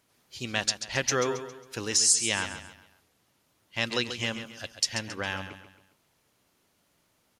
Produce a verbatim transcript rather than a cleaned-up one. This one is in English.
he met Pedro Feliciano, handling him a ten round